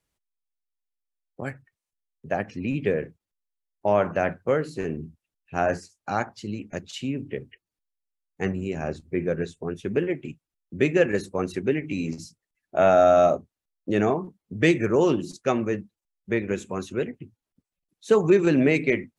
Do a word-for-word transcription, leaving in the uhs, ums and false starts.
But that leader or that person has actually achieved it. And he has bigger responsibility, bigger responsibilities, uh, you know, big roles come with big responsibility. So we will make it